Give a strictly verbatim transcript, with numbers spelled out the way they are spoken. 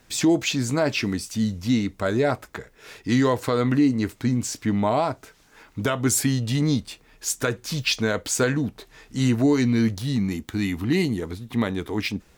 всеобщей значимости идеи порядка, ее оформление в принципе маат, дабы соединить статичный абсолют и его энергийные проявления, обратите внимание, это очень